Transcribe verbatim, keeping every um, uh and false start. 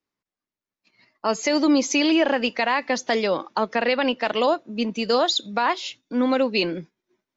El seu domicili radicarà a Castelló, al carrer Benicarló, vint-i-dos baix, número vint.